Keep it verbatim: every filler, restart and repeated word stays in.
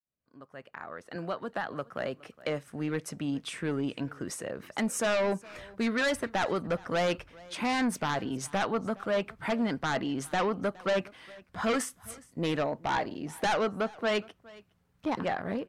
look like ours, and what would that look like if we were to be truly inclusive? And so we realized that that would look like trans bodies, that would look like pregnant bodies, that would look like postnatal bodies, that would look like yeah, yeah right?